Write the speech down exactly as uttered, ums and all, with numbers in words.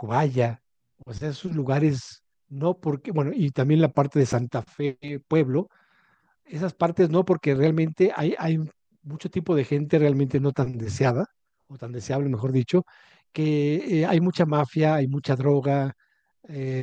Tacubaya, o sea, esos lugares, no porque, bueno, y también la parte de Santa Fe, Pueblo, esas partes no, porque realmente hay, hay mucho tipo de gente realmente no tan deseada, o tan deseable, mejor dicho, que eh, hay mucha mafia, hay mucha droga, eh,